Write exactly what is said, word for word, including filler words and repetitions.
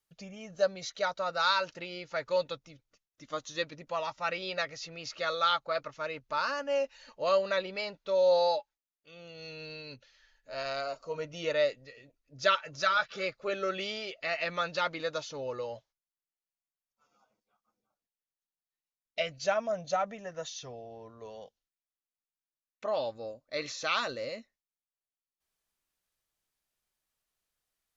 utilizza mischiato ad altri, fai conto, ti, ti faccio esempio tipo la farina che si mischia all'acqua eh, per fare il pane, o è un alimento, mm, eh, come dire, già, già che quello lì è, è mangiabile da solo? È già mangiabile da solo. Provo. È il sale?